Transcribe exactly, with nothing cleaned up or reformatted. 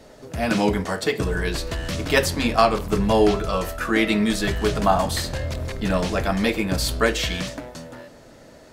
Animoog in particular is, it gets me out of the mode of creating music with the mouse, you know, like I'm making a spreadsheet.